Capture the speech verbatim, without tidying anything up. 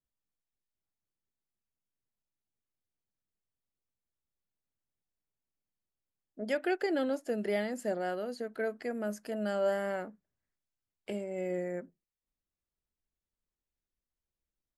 Yo creo que no nos tendrían encerrados, yo creo que más que nada, eh,